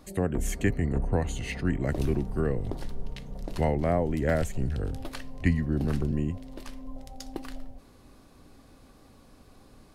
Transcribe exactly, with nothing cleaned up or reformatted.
started skipping across the street like a little girl, while loudly asking her, "Do you remember me?"